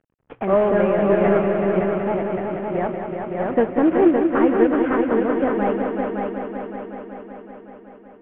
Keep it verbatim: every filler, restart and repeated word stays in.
And oh, so they are discredited. Yep, yep, yep. So sometimes I really have to look at like, like